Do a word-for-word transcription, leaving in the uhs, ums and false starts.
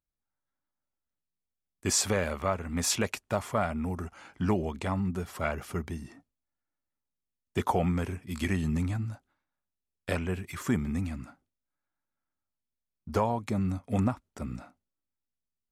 Det svävar med släckta stjärnor lågande skär förbi. Det kommer i gryningen eller i skymningen. Dagen och natten,